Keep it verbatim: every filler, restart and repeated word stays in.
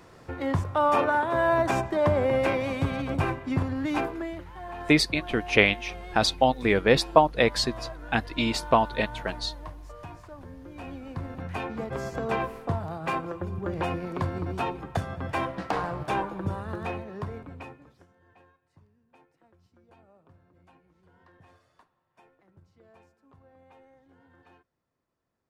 This interchange has only a westbound exit and eastbound entrance.